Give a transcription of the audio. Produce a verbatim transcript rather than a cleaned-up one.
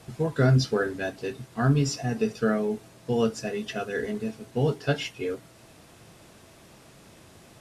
Before guns were invented, armies had to throw bullets at each other, and if a bullet touched you...